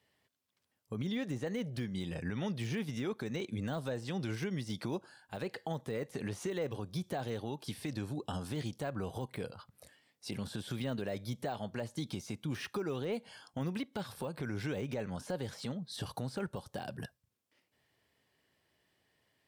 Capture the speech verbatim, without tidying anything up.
Au milieu des années deux mille, le monde du jeu vidéo connaît une invasion de jeux musicaux, avec en tête le célèbre Guitar Hero qui fait de vous un véritable rocker. Si l'on se souvient de la guitare en plastique et ses touches colorées, on oublie parfois que le jeu a également sa version sur console portable.